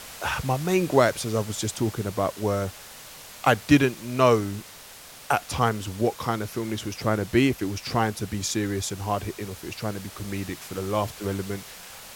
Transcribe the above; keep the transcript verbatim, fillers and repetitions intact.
my main gripes, as I was just talking about, were I didn't know at times what kind of film this was trying to be, if it was trying to be serious and hard hitting, or if it was trying to be comedic for the laughter element.